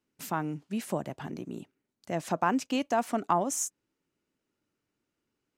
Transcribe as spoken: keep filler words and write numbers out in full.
wie vor der Pandemie. Der Verband geht davon aus,